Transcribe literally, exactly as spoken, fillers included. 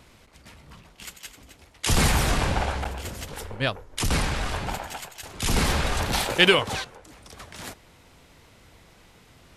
Oh, merde. Et deux.